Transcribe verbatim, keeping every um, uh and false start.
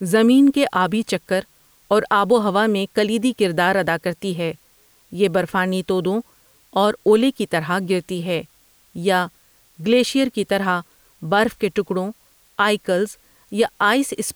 زمین کے آبی چکر اور آب و ہوا میں کلیدی کردار ادا کرتی ہے یہ برفانی تودوں اور اولے کی طرح گرتی ہے یا گلیشیر کی طرح برف کے ٹکڑوں، آئیکلز یا آئس